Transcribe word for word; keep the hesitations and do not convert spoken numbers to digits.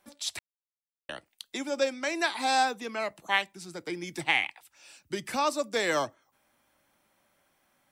even though they may not have the amount of practices that they need to have because of their